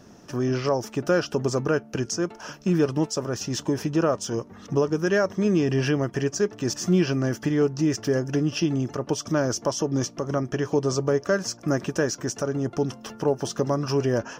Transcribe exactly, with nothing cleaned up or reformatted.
выезжал в Китай, чтобы забрать прицеп и вернуться в Российскую Федерацию. Благодаря отмене режима перецепки, сниженная в период действия ограничений пропускная способность погранперехода Забайкальск, на китайской стороне пункт пропуска Манчжурия